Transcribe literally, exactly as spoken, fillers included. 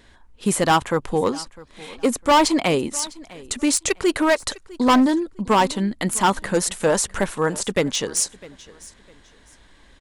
he said after a pause. It's Brighton A's. To be strictly correct, London, Brighton and South Coast first preference debentures.